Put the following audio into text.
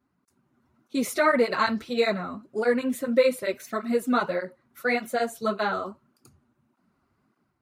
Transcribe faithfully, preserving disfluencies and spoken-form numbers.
He started on piano, learning some basics from his mother, Frances Lavelle.